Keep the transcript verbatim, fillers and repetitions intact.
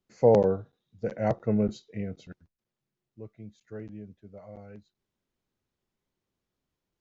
"Far," the alchemist answered, looking straight into the eyes.